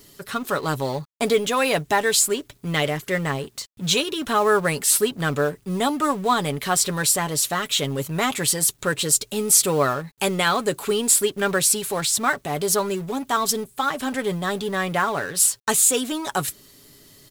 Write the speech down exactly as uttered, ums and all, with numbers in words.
comfort level, and enjoy a better sleep night after night. J D Power ranks Sleep Number number one in customer satisfaction with mattresses purchased in-store. And now the Queen Sleep Number C four Smart Bed is only one thousand five hundred ninety-nine dollars, a saving of